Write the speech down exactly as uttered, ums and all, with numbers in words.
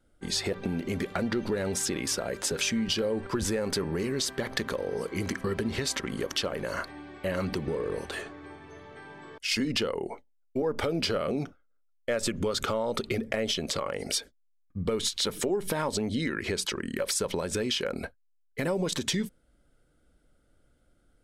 is hidden in the underground city sites of Xuzhou present a rare spectacle in the urban history of China and the world. Xuzhou, or Pengcheng, as it was called in ancient times, boasts a four thousand year history of civilization and almost two